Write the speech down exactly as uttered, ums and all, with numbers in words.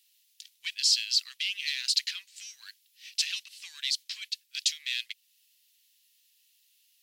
Witnesses are being asked to come forward to help authorities put the two men